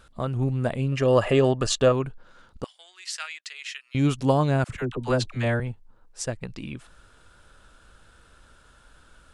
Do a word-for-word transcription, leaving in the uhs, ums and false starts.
on whom the angel hail bestowed, the holy salutation used long after the Blessed Mary, second Eve.